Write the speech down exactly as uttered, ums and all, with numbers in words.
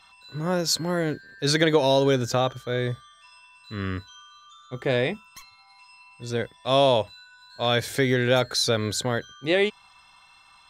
I'm not as smart. Is it gonna go all the way to the top if I... Hmm. Okay. Is there... Oh. Oh, I figured it out because I'm smart. Yeah, you